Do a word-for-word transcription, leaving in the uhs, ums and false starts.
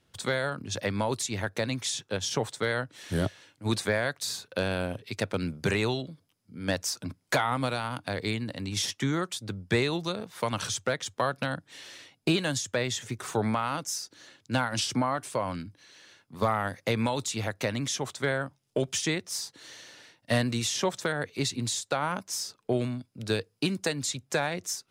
software, dus emotieherkenningssoftware. Ja. Hoe het werkt. Uh, ik heb een bril met een camera erin en die stuurt de beelden van een gesprekspartner in een specifiek formaat naar een smartphone waar emotieherkenningssoftware op zit. En die software is in staat om de intensiteit